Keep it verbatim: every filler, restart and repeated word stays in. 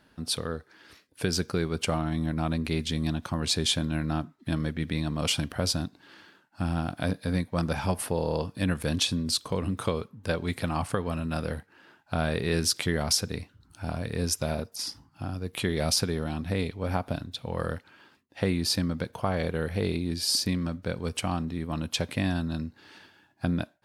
or physically withdrawing or not engaging in a conversation or not, you know, maybe being emotionally present. Uh, I, I think one of the helpful interventions, quote unquote, that we can offer one another uh, is curiosity. Uh, is that uh, the curiosity around, hey, what happened? Or, hey, you seem a bit quiet, or hey, you seem a bit withdrawn. Do you want to check in? And and